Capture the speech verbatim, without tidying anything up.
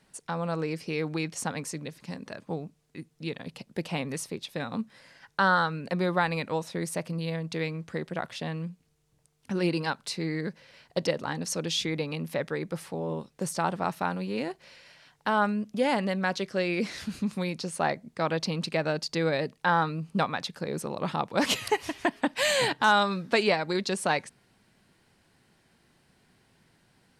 I want to leave here with something significant that will, you know, became this feature film. Um, and we were running it all through second year and doing pre-production leading up to a deadline of sort of shooting in February before the start of our final year. Um, yeah, and then magically we just like got a team together to do it. Um, not magically, it was a lot of hard work. um, but yeah, we were just like